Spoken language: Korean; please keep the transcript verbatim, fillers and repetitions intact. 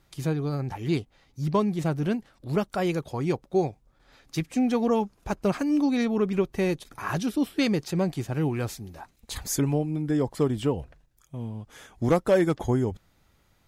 기사들과는 달리 이번 기사들은 우라카이가 거의 없고 집중적으로 팠던 한국일보를 비롯해 아주 소수의 매체만 기사를 올렸습니다. 참 쓸모없는데 역설이죠. 어, 우라카이가 거의 없